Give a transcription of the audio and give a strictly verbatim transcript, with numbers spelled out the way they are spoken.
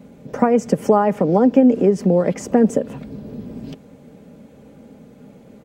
Price to fly from Lunken is more expensive.